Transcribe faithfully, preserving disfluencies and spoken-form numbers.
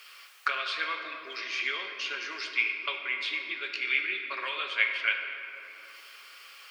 Que la seva composició s'ajusti al principi d'equilibri per raó de sexe.